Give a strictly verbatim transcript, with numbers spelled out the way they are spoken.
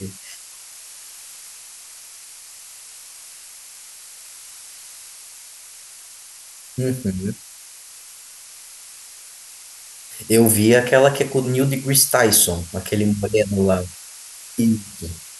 Uhum. Eu vi aquela que é com o Neil deGrasse Tyson, aquele moreno lá. Isso.